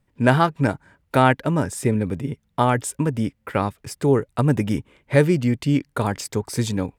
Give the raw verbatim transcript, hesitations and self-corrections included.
ꯅꯍꯥꯛꯅ ꯀꯥꯔꯠ ꯑꯃ ꯁꯦꯝꯂꯕꯗꯤ, ꯑꯥꯔꯠꯁ ꯑꯃꯗꯤ ꯀ꯭ꯔꯥꯐꯠ ꯁ꯭ꯇꯣꯔ ꯑꯃꯗꯒꯤ ꯍꯦꯚꯤ ꯗ꯭ꯌꯨꯇꯤ ꯀꯥꯔꯗꯁ꯭ꯇꯣꯛ ꯁꯤꯖꯤꯟꯅꯧ꯫